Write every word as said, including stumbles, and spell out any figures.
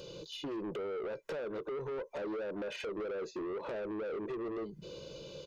y'umukindo watanzweho aya mashanyarazi uhamya imbibi